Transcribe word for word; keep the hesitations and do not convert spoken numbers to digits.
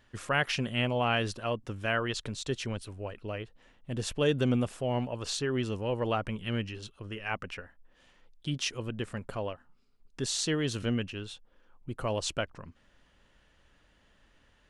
Refraction analyzed out the various constituents of white light and displayed them in the form of a series of overlapping images of the aperture, each of a different color. This series of images we call a spectrum.